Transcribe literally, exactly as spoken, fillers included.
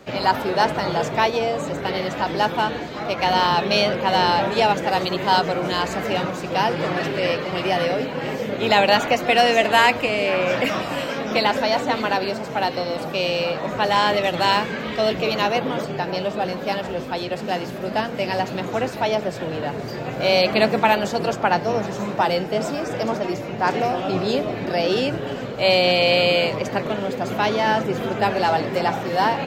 En la ciudad, están en las calles, están en esta plaza que cada, mes, cada día va a estar amenizada por una sociedad musical como, este, como el día de hoy. Y la verdad es que espero de verdad que, que las fallas sean maravillosas para todos, que ojalá de verdad todo el que viene a vernos y también los valencianos y los falleros que la disfrutan tengan las mejores fallas de su vida. Eh, creo que para nosotros, para todos, es un paréntesis, hemos de disfrutarlo, vivir, reír, eh, estar con nuestras fallas, disfrutar de la, de la ciudad.